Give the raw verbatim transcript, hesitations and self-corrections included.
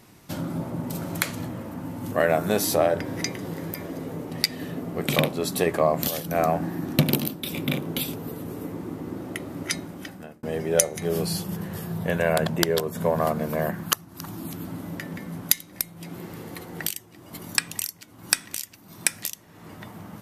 right on this side, which I'll just take off right now. And maybe that will give us an idea what's going on in there.